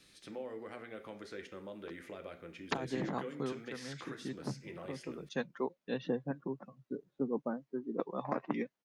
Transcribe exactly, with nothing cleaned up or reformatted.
大街上富有殖民时期曾经特色的建筑，也显现出城市是个半世纪的文化底蕴。